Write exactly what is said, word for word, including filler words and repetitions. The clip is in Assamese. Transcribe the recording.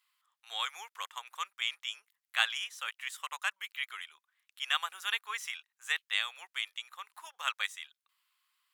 মই মোৰ প্ৰথমখন পেইণ্টিং কালি ছয়ত্ৰিশ টকাত বিক্ৰী কৰিলোঁ। কিনা মানুহজনে কৈছিল যে তেওঁ মোৰ পেইণ্টিংখন খুব ভাল পাইছিল।